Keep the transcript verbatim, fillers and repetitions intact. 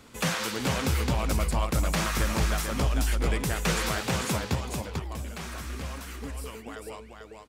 Doing nothing, the bar, them a talk and I want them all that for nothing. No, they can't press my buttons, my buttons, with some why, why, why, why.